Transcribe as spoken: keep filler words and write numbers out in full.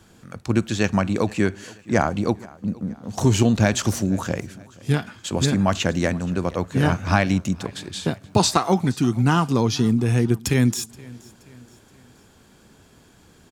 producten, zeg maar, die ook je ja, die ook een gezondheidsgevoel geven. Ja, Zoals ja. die matcha die jij noemde, wat ook ja. uh, highly detox is. Ja, past daar ook natuurlijk naadloos in, de hele trend